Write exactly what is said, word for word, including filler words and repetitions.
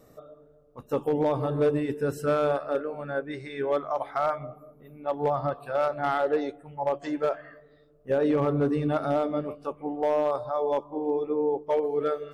واتقوا الله الذي تساءلون به والأرحام إن الله كان عليكم رقيبا. يا أيها الذين آمنوا اتقوا الله وقولوا قولا